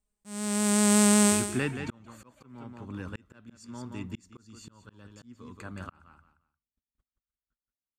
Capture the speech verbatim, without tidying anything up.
Je plaide donc fortement pour le rétablissement des dispositions relatives aux caméras.